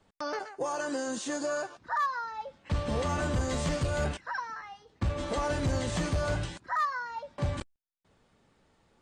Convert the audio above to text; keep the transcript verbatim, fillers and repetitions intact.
Watermelon sugar. Hi. Watermelon sugar. Hi. Watermelon sugar.